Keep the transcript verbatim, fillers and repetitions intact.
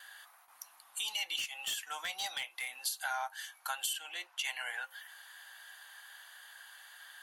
In addition, Slovenia maintains a consulate general.